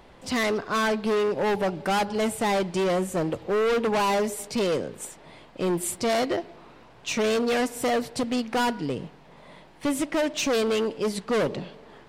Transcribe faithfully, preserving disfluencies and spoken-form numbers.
Time arguing over godless ideas and old wives' tales. Instead, train yourself to be godly. Physical training is good,